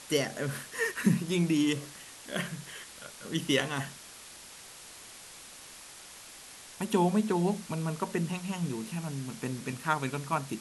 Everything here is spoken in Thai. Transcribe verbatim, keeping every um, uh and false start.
แจะยิ่งดีมีเสียงอ่ะไม่โจ๊กไม่โจ๊กมันมันก็เป็นแห้งๆอยู่แค่มันเหมือนเป็นเป็นข้าวเป็นก้อนๆติด